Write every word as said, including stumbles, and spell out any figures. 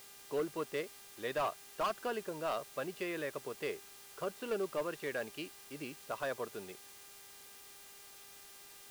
కోల్పోతే లేదా తాత్కాలికంగా పనిచేయలేకపోతే ఖర్చులను కవర్ చేయడానికి ఇది సహాయపడుతుంది.